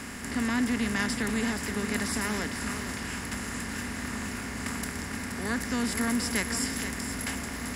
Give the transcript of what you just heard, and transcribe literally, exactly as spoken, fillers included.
Come on, Judy Master, we have to go get a salad. Work those drumsticks.